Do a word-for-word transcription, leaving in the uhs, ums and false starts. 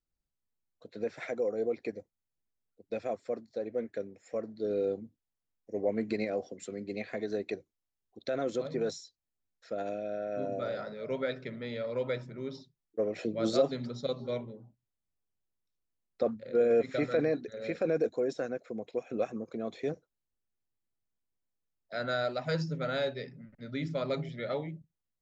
كنت دافع حاجة قريبة لكده. كنت دافع فرد تقريبا، كان فرد آه، أربعمية جنيه أو خمسمية جنيه حاجة زي كده. كنت أنا وزوجتي طيب، بس. ف شوف بقى يعني ربع الكمية وربع الفلوس، وهتقضي بالظبط. انبساط برضه. طب آه، آه، وفي في كمان فنادق في آه، فنادق كويسة هناك في مطروح الواحد ممكن يقعد فيها؟ أنا لاحظت فنادق نظيفة لاكجري قوي،